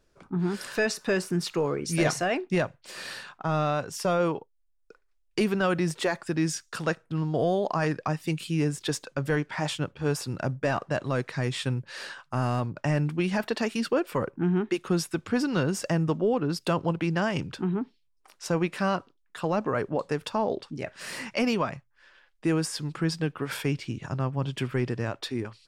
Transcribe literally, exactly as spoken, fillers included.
Mm-hmm. First-person stories, they yeah. say. Yeah. Uh, so even though it is Jack that is collecting them all, I, I think he is just a very passionate person about that location, um, and we have to take his word for it mm-hmm. because the prisoners and the warders don't want to be named. Mm-hmm. So we can't collaborate what they've told. Yep. Anyway, there was some prisoner graffiti and I wanted to read it out to you.